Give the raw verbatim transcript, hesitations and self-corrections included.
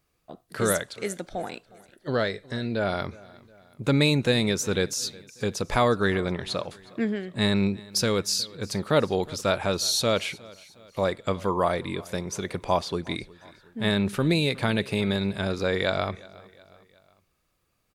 Correct. Is, is the point. Right. And uh, the main thing is that it's it's a power greater than yourself. Mm-hmm. And so it's it's incredible because that has such like a variety of things that it could possibly be. Mm-hmm. And for me, it kind of came in as a... Uh,